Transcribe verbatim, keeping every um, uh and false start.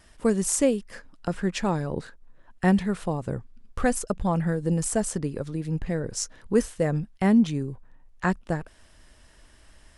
For the sake of her child and her father, press upon her the necessity of leaving Paris with them and you at that